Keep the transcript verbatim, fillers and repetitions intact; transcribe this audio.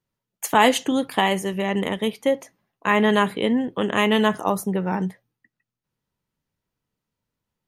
Zwei Stuhlkreise werden errichtet, einer nach innen und einer nach außen gewandt.